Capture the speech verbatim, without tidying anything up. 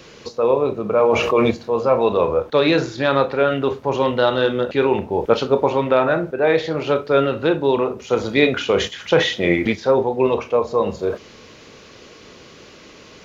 podstawowych wybrało szkolnictwo zawodowe. To jest zmiana trendu w pożądanym kierunku. Dlaczego pożądanym? Wydaje się, że ten wybór przez większość wcześniej liceów ogólnokształcących